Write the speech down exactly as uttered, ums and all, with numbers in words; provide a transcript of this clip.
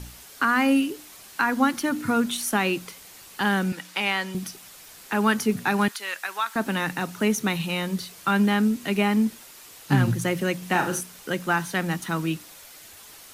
I I want to approach sight, um, and I want to I want to I walk up and I, I'll place my hand on them again, because um, mm. I feel like that was like last time. That's how we